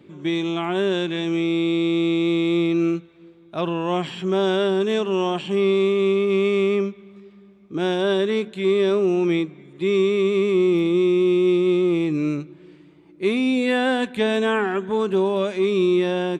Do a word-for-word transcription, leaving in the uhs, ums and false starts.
بالعالمين الرحمن الرحيم مالك يوم الدين إياك نعبد وإياك